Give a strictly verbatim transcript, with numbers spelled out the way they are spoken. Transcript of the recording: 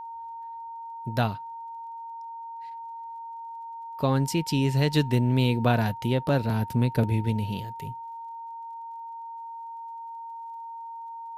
दा। कौन सी चीज़ है जो दिन में एक बार आती है पर रात में कभी भी नहीं आती?